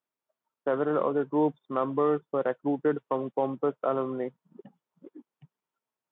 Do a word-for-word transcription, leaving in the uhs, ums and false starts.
Several of the troupe's members were recruited from Compass alumni.